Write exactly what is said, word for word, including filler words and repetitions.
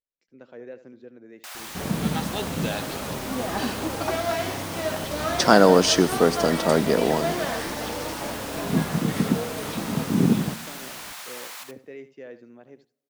Hayır dersen üzerine de değiştireceğim. China will shoot first on target one. Deftere ihtiyacın var. Hepsi